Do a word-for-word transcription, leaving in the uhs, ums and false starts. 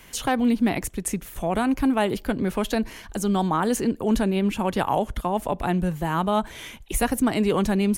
Schreibung nicht mehr explizit fordern kann, weil ich könnte mir vorstellen, also normales Unternehmen schaut ja auch drauf, ob ein Bewerber, ich sage jetzt mal, in die Unternehmens